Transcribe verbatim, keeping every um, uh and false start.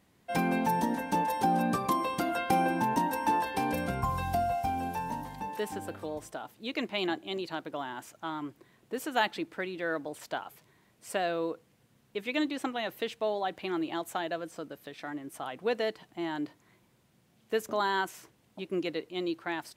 This is the cool stuff. You can paint on any type of glass. Um, this is actually pretty durable stuff. So if you're going to do something like a fishbowl, I'd paint on the outside of it so the fish aren't inside with it. And this glass, you can get it at any craft